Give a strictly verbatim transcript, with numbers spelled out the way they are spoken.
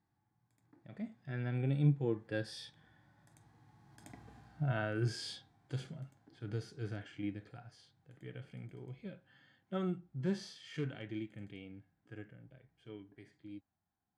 Okay, and I'm going to import this as this one. So this is actually the class that we are referring to over here. Now this should ideally contain the return type. So basically